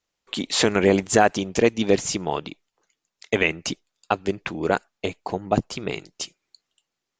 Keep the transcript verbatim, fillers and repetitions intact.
I giochi sono realizzati in tre diversi modi: eventi, avventura e combattimenti.